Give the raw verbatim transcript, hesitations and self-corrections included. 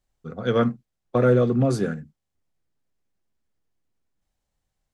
Hayvan parayla alınmaz yani.